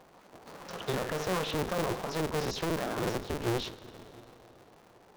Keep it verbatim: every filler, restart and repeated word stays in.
Il a placé Washington en troisième position derrière les équipes du Michigan.